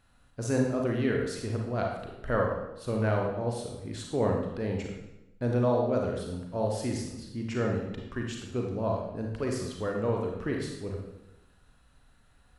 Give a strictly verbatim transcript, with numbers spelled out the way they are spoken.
As in other years he had laughed at peril, so now also he scorned danger. And in all weathers and all seasons he journeyed to preach the good law in places where no other priest would have